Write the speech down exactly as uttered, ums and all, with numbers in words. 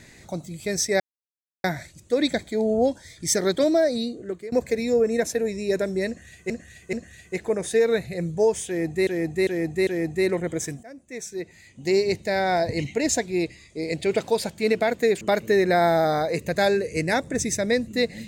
contingencias históricas que hubo y se retoma, y lo que hemos querido venir a hacer hoy día también en, en, es conocer en voz de, de, de, de los representantes de esta empresa que, entre otras cosas, tiene parte, parte de la estatal ENAP precisamente,